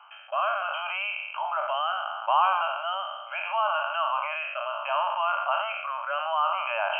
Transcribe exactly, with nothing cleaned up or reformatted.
બાળમજૂરી, ધૂમ્રપાન, બાળલગ્ન, વિધવા લગ્ન વગેરે સમસ્યાઓ પર અનેક પ્રોગ્રામો આવી ગયા